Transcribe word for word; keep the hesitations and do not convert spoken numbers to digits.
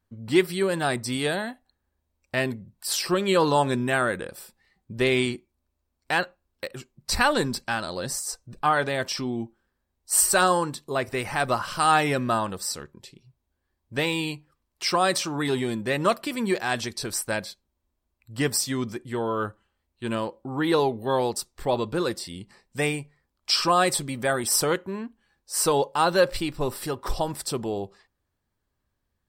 give you an idea and string you along a narrative. They, an, talent analysts are there to sound like they have a high amount of certainty. They try to reel you in. They're not giving you adjectives that gives you the, your, you know, real world probability. They try to be very certain so other people feel comfortable.